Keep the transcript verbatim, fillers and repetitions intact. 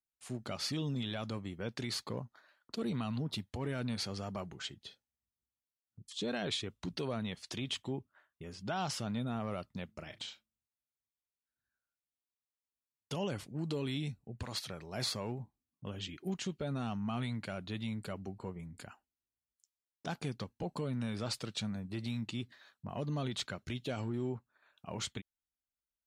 Fúka silný ľadový vetrisko, ktorý ma núti poriadne sa zababušiť. Včerajšie putovanie v tričku je zdá sa nenávratne preč. Dole v údolí, uprostred lesov, leží učupená malinká dedinka Bukovinka. Takéto pokojné, zastrčené dedinky ma od malička priťahujú a už pri